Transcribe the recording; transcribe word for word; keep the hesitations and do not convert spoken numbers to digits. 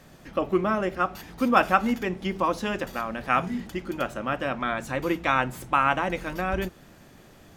ขอบคุณมากเลยครับคุณหวัดครับนี่เป็นกิฟต์วอลเชอร์จากเรานะครับที่คุณหวัดสามารถจะมาใช้บริการสปาได้ในครั้งหน้าด้วย